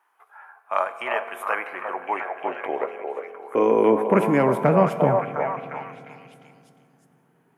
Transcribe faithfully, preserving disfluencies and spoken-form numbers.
Или представители другой культуры. Впрочем, я уже сказал, что